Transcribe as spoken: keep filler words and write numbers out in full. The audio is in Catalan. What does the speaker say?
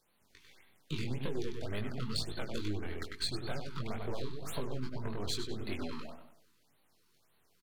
Limita directament amb la ciutat de Lübeck, ciutat amb la qual forma una relació contínua.